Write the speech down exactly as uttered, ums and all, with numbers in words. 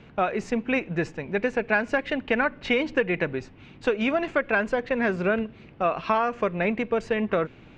uh, is simply this thing, that is a transaction cannot change the database. So even if a transaction has run uh, half or ninety percent or